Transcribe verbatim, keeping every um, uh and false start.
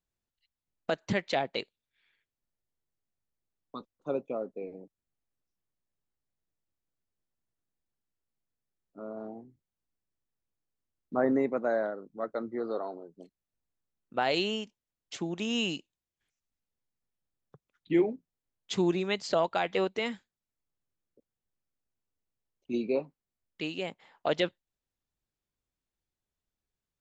पत्थर चाटे। पत्थर चाटे हैं। अ, भाई नहीं पता यार, बहुत कंफ्यूज हो रहा हूँ मैं इसमें। भाई छुरी। क्यों? छुरी में सौ कांटे होते हैं। ठीक है। ठीक है। और जब